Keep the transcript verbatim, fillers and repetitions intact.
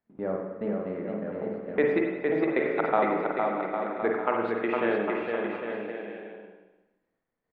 It's it's it's um, the conversation